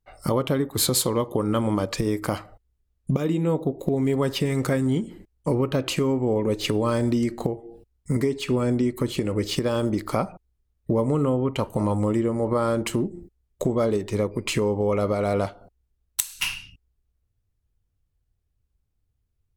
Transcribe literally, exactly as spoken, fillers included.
awatali kusosolwa kwonna mu mateeka. Balina okukuumibwa kyenkanyi obutatyoboolwa kiwandiiko ng'ekiwandiiko kino bwe kirambika, wamu n'obutakoma muliro mu bantu kubaleetera kutyoboola balala.